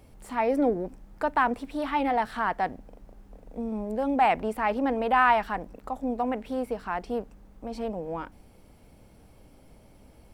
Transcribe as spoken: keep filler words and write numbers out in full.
ไซส์หนูก็ตามที่พี่ให้นั่นแหละค่ะแต่เรื่องแบบดีไซน์ที่มันไม่ได้อะค่ะก็คงต้องเป็นพี่สิคะที่ไม่ใช่หนูอะ